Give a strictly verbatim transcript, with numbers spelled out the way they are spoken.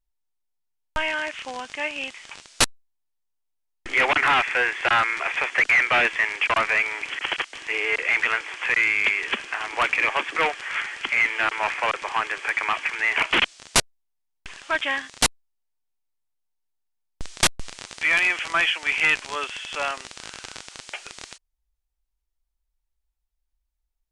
I I four, go ahead. Yeah, one half is um, assisting ambos and driving the ambulance to um, Waikato Hospital, and um, I'll follow behind and pick them up from there. Roger. The only information we had was um,